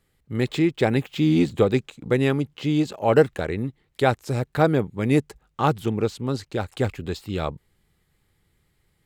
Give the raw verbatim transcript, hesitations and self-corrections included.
مےٚ چھ چٮ۪نٕکۍ چیٖز, دۄدٕکۍ بَنیمٕتۍ چیٖز آرڈر کرٕنۍ، کیٛاہ ژٕ ہٮ۪ککھٕ مےٚ ونِتھ اَتھ زمرس منٛز کیٛاہ کیٛاہ چھ دٔستیاب۔